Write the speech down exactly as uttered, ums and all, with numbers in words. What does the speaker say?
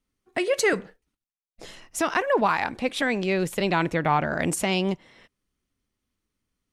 a YouTube. So I don't know why I'm picturing you sitting down with your daughter and saying,